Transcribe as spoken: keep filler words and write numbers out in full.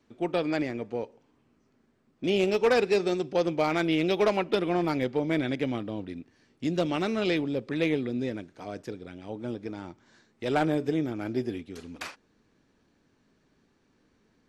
கூட்டம் இருந்தால் நீ அங்கே போ, நீ எங்கள் கூட இருக்கிறது வந்து போதும்பா, ஆனால் நீ எங்கள் கூட மட்டும் இருக்கணும் நாங்கள் எப்போவுமே நினைக்க மாட்டோம் அப்படின்னு. இந்த மனநிலை உள்ள பிள்ளைகள் வந்து எனக்கு வச்சிருக்கிறாங்க. அவங்களுக்கு நான் எல்லா நேரத்திலையும் நான் நன்றி தெரிவிக்க விரும்புகிறேன்.